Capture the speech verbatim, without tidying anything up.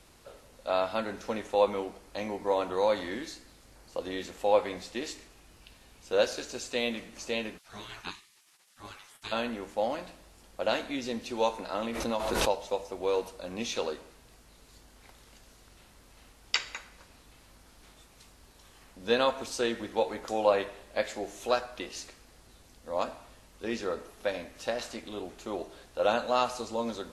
uh, one twenty-five millimeter angle grinder I use, so they use a five inch disc. So that's just a standard standard grinder stone you'll find. I don't use them too often, only to knock the tops off the welds initially. Then I'll proceed with what we call a actual flap disc, right? These are a fantastic little tool. They don't last as long as a